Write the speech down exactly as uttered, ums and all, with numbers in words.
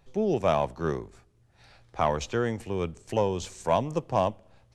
spool valve groove. Power steering fluid flows from the pump